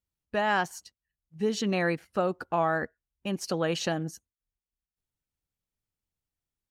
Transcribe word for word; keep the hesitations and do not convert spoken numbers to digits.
best visionary folk art installations